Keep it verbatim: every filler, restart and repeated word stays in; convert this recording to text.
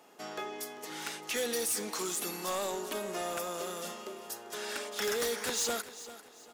Келесің көздің алдына, екі жақ